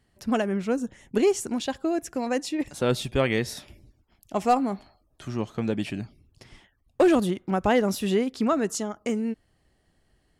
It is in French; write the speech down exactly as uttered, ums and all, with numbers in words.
exactement la même chose. Brice, mon cher coach, comment vas-tu ? Ça va super, Grace. En forme ? Toujours, comme d'habitude. Aujourd'hui, on va parler d'un sujet qui, moi, me tient énormément